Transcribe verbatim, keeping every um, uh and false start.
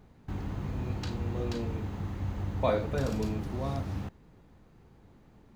มึงปล่อยเขาไปเถอะมึงกูว่า